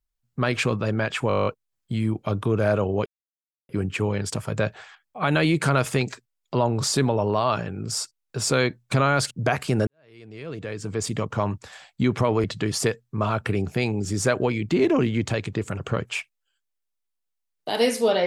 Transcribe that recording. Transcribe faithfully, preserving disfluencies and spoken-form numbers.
make sure they match what you are good at or what you enjoy and stuff like that. I know you kind of think along similar lines. So can I ask, back in the day, in the early days of Vessi dot com, you were probably to do set marketing things. Is that what you did, or did you take a different approach? That is what I